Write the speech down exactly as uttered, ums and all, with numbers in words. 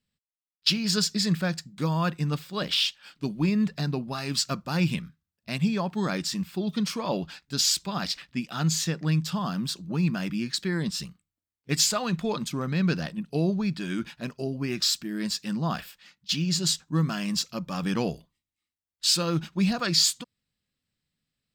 Jesus is in fact God in the flesh. The wind and the waves obey him, and he operates in full control despite the unsettling times we may be experiencing. It's so important to remember that in all we do and all we experience in life, Jesus remains above it all. So we have a story